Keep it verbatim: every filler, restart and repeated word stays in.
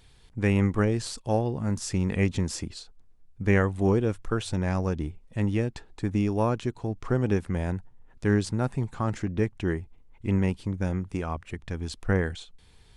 They embrace all unseen agencies. They are void of personality, and yet, to the illogical primitive man, there is nothing contradictory in making them the object of his prayers.